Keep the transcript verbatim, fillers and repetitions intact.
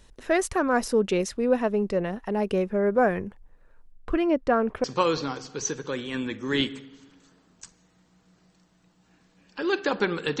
The first time I saw Jess, we were having dinner, and I gave her a bone. Putting it down... I suppose not specifically in the Greek. I looked up in a